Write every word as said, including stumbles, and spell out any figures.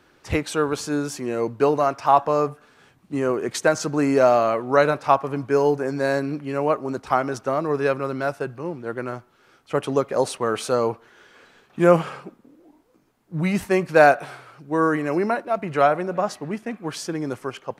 take services, you know, build on top of, you know, extensively uh, right on top of and build, and then, you know what, when the time is done or they have another method, boom, they're going to start to look elsewhere. So, you know, we think that we're, you know, we might not be driving the bus, but we think we're sitting in the first couple